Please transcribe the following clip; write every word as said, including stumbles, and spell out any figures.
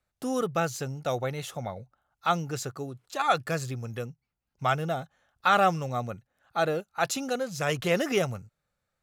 Tour बासजों दावबायनाय समाव आं गोसोखौ जा गाज्रि मोनदों मानोना आराम नङामोन आरो आथिं गानो जायगायानो गैयामोन।